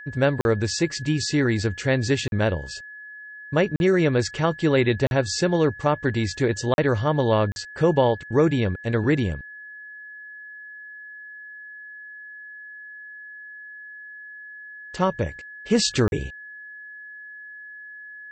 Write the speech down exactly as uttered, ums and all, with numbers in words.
member of the six D series of transition metals. Meitnerium is calculated to have similar properties to its lighter homologues, cobalt, rhodium, and iridium. History.